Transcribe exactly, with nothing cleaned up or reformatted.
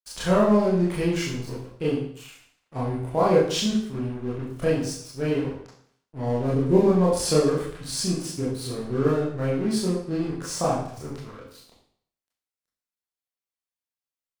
External indications of age are required chiefly where the face is veiled, or where the woman observed precedes the observer and may reasonably excite his interest.